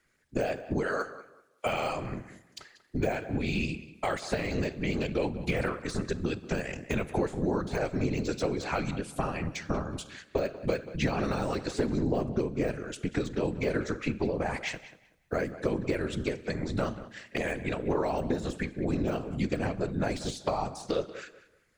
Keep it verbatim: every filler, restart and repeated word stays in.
that we're um, that we are saying that being a go-getter isn't a good thing. And of course, words have meanings. It's always how you define terms. But but John and I like to say we love go-getters because go-getters are people of action. Right? Go-getters get things done. And, you know, we're all business people. We know you can have the nicest thoughts, the